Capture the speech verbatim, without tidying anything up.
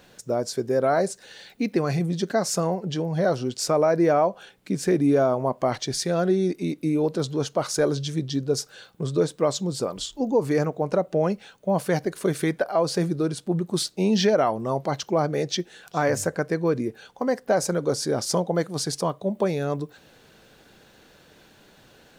cidades federais e tem uma reivindicação de um reajuste salarial que seria uma parte esse ano e, e, e outras duas parcelas divididas nos dois próximos anos. O governo contrapõe com a oferta que foi feita aos servidores públicos em geral, não particularmente a Sim. essa categoria. Como é que está essa negociação? Como é que vocês estão acompanhando?